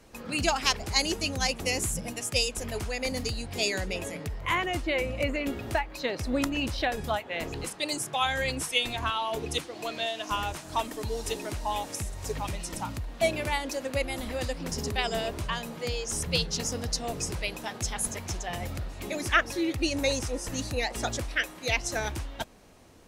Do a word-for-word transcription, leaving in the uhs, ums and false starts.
We don't have anything like this in the States, and the women in the U K are amazing. Energy is infectious. We need shows like this. It's been inspiring seeing how the different women have come from all different paths to come into tap. Being around other women who are looking to develop, and the speeches and the talks have been fantastic today. It was absolutely amazing speaking at such a packed theatre.